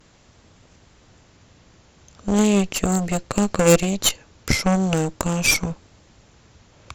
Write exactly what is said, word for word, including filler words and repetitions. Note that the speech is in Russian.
на ютубе как варить пшенную кашу